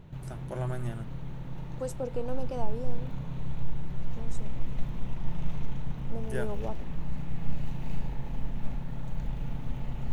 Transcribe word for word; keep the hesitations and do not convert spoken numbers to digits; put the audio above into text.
Por la mañana. Pues porque no me queda bien. No sé. No me digo guapa.